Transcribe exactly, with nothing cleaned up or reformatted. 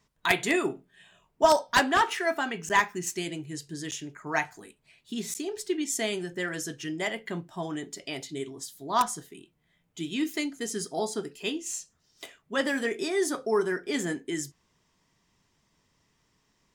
I do. Well, I'm not sure if I'm exactly stating his position correctly. He seems to be saying that there is a genetic component to antinatalist philosophy. Do you think this is also the case? Whether there is or there isn't is